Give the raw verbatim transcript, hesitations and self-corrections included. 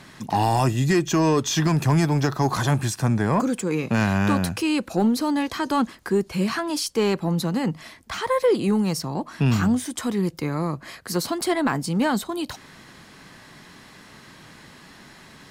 아, 이게 저 지금 경의 동작하고 가장 비슷한데요? 그렇죠. 예. 네. 또 특히 범선을 타던 그 대항해 시대의 범선은 타르를 이용해서 음. 방수 처리를 했대요. 그래서 선체를 만지면 손이 더